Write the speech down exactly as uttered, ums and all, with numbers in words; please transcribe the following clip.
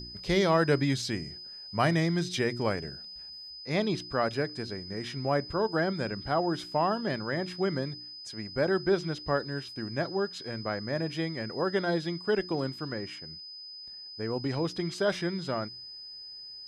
K R W C. My name is Jake Leiter. Annie's Project is a nationwide program that empowers farm and ranch women to be better business partners through networks and by managing and organizing critical information. They will be hosting sessions on